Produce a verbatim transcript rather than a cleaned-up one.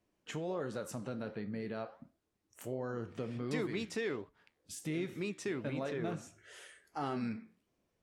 actual, or is that something that they made up for the movie? Dude, me too. Steve, me too. Me too. Us? Um,